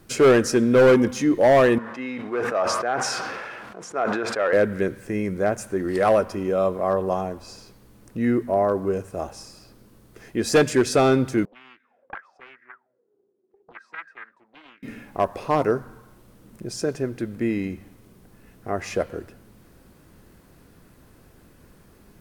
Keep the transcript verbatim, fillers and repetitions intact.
assurance in knowing that you are indeed with us. That's, that's not just our Advent theme, that's the reality of our lives. You are with us. You sent your Son to be our Savior. You sent him to be our potter. You sent him to be our shepherd.